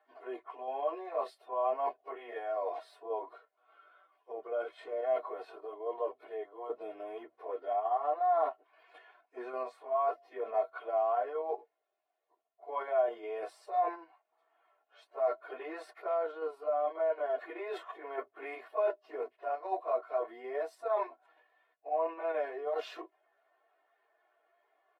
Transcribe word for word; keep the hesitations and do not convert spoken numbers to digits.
priklonio stvarno prije evo, svog obraćenja koje se dogodilo prije godinu i po dana i sam shvatio na kraju koja jesam, šta Krist kaže za mene. Krist koji me prihvatio tako kakav jesam, on mene još